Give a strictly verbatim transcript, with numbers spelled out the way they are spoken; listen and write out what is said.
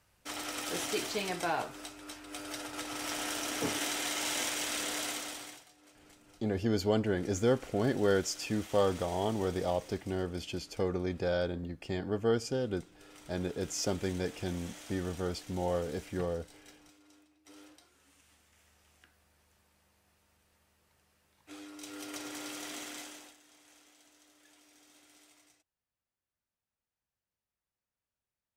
the stitching above. You know, he was wondering, is there a point where it's too far gone, where the optic nerve is just totally dead and you can't reverse it? it and it's something that can be reversed more if you're...